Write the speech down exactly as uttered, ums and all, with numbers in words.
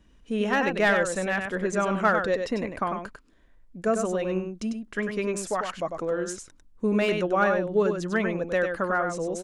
He had a garrison after his own heart at Tinneconk, guzzling, deep-drinking swashbucklers, who made the wild woods ring with their carousals,